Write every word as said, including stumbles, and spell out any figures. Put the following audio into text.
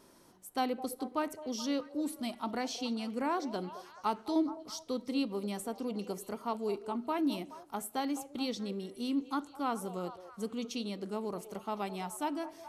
стали поступать уже устные обращения граждан о том, что требования сотрудников страховой компании остались прежними, и им отказывают в заключении договора страхования ОСАГО